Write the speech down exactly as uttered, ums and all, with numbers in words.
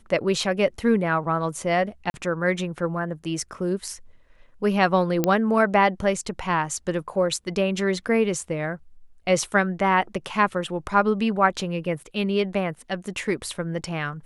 "That we shall get through now," Ronald said, after emerging from one of these kloofs. "We have only one more bad place to pass, but of course the danger is greatest there, as from that the Kaffirs will probably be watching against any advance of the troops from the town."